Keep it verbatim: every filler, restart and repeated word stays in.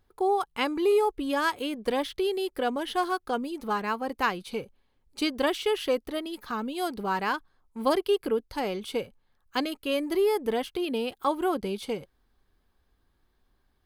લોકો એમ્બલિયોપિયા એ દૃષ્ટિની ક્રમશઃ કમી દ્વારા વર્તાય છે, જે દૃશ્ય ક્ષેત્રની ખામીઓ દ્વારા વર્ગીકૃત થયેલ છે અને કેન્દ્રીય દૃષ્ટિને અવરોધે છે.